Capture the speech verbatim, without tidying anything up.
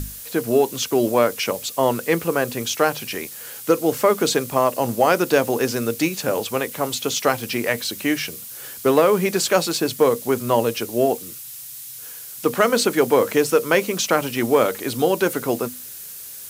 Wharton School workshops on implementing strategy that will focus in part on why the devil is in the details when it comes to strategy execution. Below, he discusses his book With Knowledge at Wharton. The premise of your book is that making strategy work is more difficult than